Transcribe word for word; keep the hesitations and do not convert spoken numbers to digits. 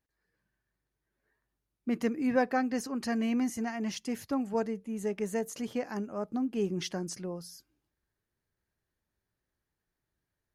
Mit dem Übergang des Unternehmens in eine Stiftung wurde diese gesetzliche Anordnung gegenstandslos.